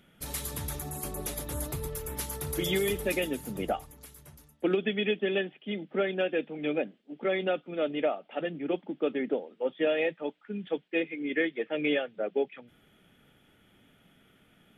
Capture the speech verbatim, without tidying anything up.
세계 뉴스입니다. 볼로디미르 젤렌스키 우크라이나 대통령은 우크라이나뿐 아니라 다른 유럽 국가들도 러시아의 더 큰 적대 행위를 예상해야 한다고 경...